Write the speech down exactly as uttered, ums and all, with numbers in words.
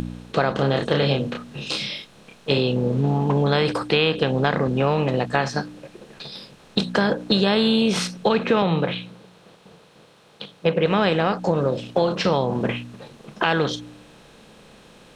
para ponerte el ejemplo, en una discoteca, en una reunión, en la casa, y, y hay ocho hombres. Mi prima bailaba con los ocho hombres, a los